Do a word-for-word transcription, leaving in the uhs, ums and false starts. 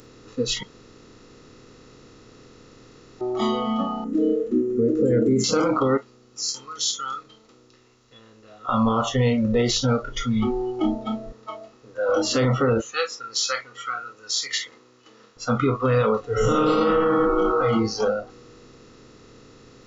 Fish. We play our B seven chord, similar strum, and uh, I'm alternating the bass note between the second fret of the fifth and the second fret of the sixth string. Some people play that with their, I use a